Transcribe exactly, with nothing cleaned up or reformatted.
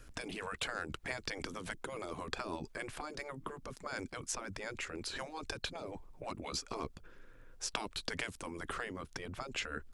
Then he returned, panting, to the Vicuna Hotel, and finding a group of men outside the entrance who wanted to know what was up, stopped to give them the cream of the adventure,